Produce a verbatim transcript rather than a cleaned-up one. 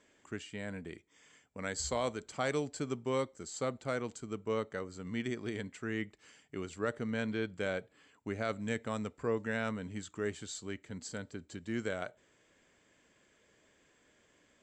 Christianity. When I saw the title to the book, the subtitle to the book, I was immediately intrigued. It was recommended that we have Nick on the program, and he's graciously consented to do that.